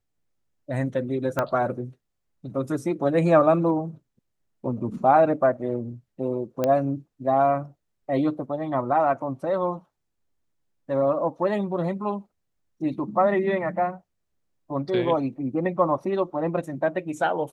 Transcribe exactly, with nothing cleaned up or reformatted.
Es entendible esa parte. Entonces sí, puedes ir hablando con tus padres para que te puedan ya, ellos te pueden hablar, dar consejos, pero- o pueden, por ejemplo, si tus padres viven acá Sí, contigo y, y tienen conocidos, pueden presentarte quizá a los